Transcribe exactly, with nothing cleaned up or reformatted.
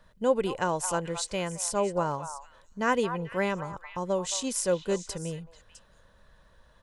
Nobody else understands so well, not even Grandma, although she's so good to me.